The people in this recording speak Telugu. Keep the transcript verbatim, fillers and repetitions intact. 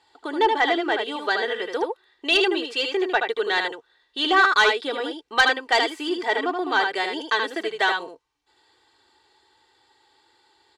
నాకున్న బలం మరియు వనరులతో నేను మీ చేతిని పట్టుకున్నాను. ఇలా ఐక్యమై మనం కలిసి ధర్మపు మార్గాన్ని అనుసరిద్దాము.